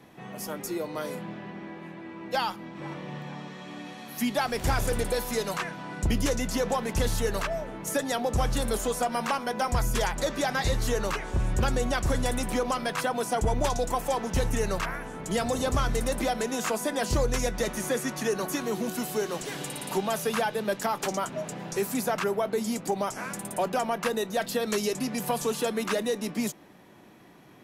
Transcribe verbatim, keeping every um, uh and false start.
Asante your mind. Yeah. Fida me kase me befie no. Bidi eni die bo me kehye no. Senya mo boje me so sa mama me da masia. Ebia na echie no. Ma me nya kwanya ni bio ma me tremo sa wo mo amokofo obudwetire no. Nia mo ye ma me ne bia me ni so senya show ne ye dirty sesi kire no. Ti me hu fifure no. Kuma se yade me ka koma. Efisa brewa be yi poma. Odo amade ne dia che me ye di bi for social media ne di bi